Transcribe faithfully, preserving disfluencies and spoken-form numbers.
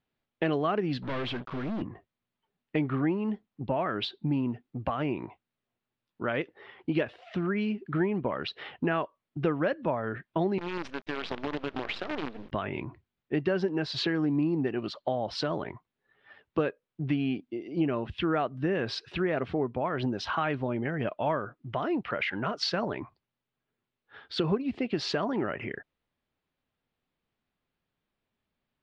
And a lot of these bars are green. And green bars mean buying, right? You got three green bars. Now, the red bar only means that there's a little bit more selling than buying. It doesn't necessarily mean that it was all selling. But the, you know, throughout this, three out of four bars in this high volume area are buying pressure, not selling. So who do you think is selling right here?